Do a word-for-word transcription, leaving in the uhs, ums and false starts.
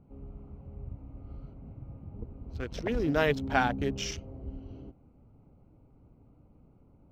So it's really nice package.